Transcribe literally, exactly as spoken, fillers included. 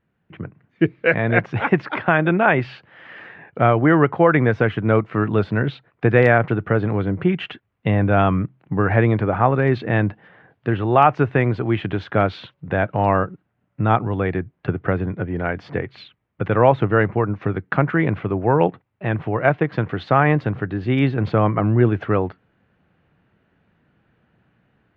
and it's it's kind of nice. Uh, we're recording this, I should note for listeners, the day after the president was impeached, and um, we're heading into the holidays, and there's lots of things that we should discuss that are not related to the President of the United States, but that are also very important for the country and for the world, and for ethics and for science and for disease, and so I'm, I'm really thrilled